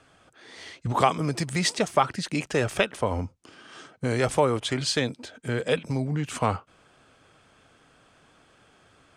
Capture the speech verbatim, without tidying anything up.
i programmet, men det vidste jeg faktisk ikke, da jeg faldt for ham. Jeg får jo tilsendt alt muligt fra